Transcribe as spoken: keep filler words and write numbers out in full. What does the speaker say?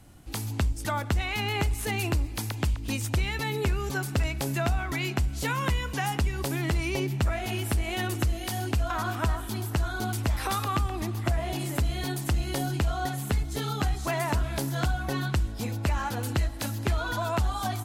Start dancing. He's giving you the victory. Show him that you believe. Praise him till your uh-huh. blessings come down. Come on and praise him till your situation well, turns around. You gotta lift up your voice.